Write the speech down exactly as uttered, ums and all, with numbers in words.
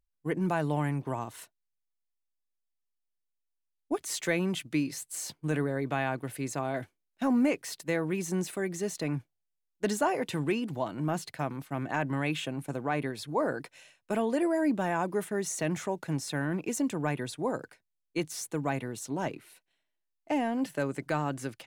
written by Lauren Groff. What strange beasts literary biographies are. How mixed their reasons for existing. The desire to read one must come from admiration for the writer's work, but a literary biographer's central concern isn't a writer's work. It's the writer's life. And though the gods of